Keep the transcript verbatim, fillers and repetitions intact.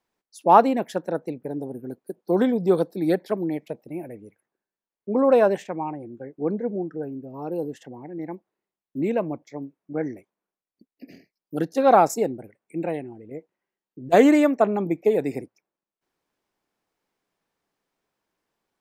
சுவாதி நட்சத்திரத்தில் பிறந்தவர்களுக்கு தொழில் உத்தியோகத்தில் ஏற்ற முன்னேற்றத்தினை அடைவீர்கள். உங்களுடைய அதிர்ஷ்டமான எண்கள் ஒன்று, மூன்று, ஐந்து, ஆறு. அதிர்ஷ்டமான நிறம் நீலம் மற்றும் வெள்ளை. விருச்சிக ராசி அன்பர்கள், இன்றைய நாளிலே தைரியம், தன்னம்பிக்கை அதிகரிக்கும்.